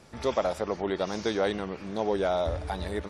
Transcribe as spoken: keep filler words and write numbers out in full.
Para hacerlo públicamente, yo ahí no, no voy a añadir